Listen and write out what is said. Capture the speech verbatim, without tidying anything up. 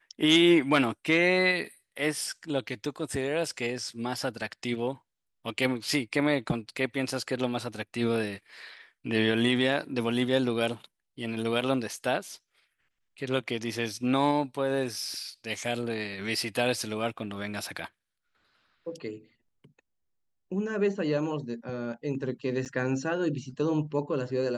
Y bueno, ¿qué es lo que tú consideras que es más atractivo? O qué, sí, ¿qué me, con- qué piensas que es lo más atractivo de, de Bolivia, de Bolivia el lugar y en el lugar donde estás? ¿Qué es lo que dices? No puedes dejar de visitar este lugar cuando vengas acá. Ok, una vez hayamos de- ah, entre que descansado y visitado un poco la ciudad de La